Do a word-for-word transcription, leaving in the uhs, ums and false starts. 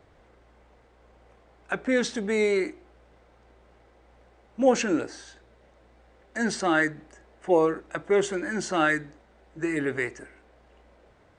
appears to be motionless inside, for a person inside the elevator.